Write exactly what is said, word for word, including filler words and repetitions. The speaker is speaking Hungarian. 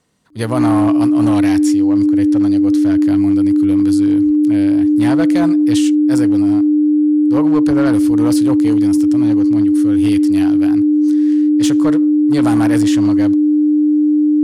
Ugye van a, a, a narráció, amikor egy tananyagot fel kell mondani különböző e, nyelveken, és ezekben a dolgokból például előfordul az, hogy oké, okay, ugyanazt a tananyagot mondjuk föl hét nyelven. És akkor nyilván már ez is önmagában